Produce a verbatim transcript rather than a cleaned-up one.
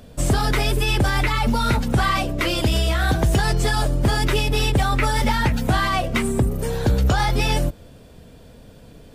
So dizzy, but I won't fight. Really, I'm such a good kitty, don't put up fights. But if